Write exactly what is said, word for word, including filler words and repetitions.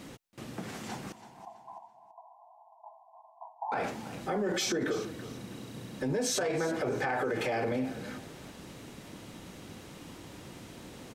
Hi, I'm Rick Streaker. In this segment of the Packard Academy,